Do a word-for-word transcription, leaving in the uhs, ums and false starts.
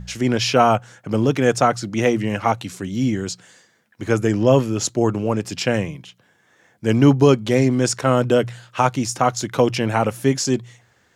Shavina Shah have been looking at toxic behavior in hockey for years because they love the sport and want it to change. Their new book, Game Misconduct, Hockey's Toxic Culture and How to Fix It,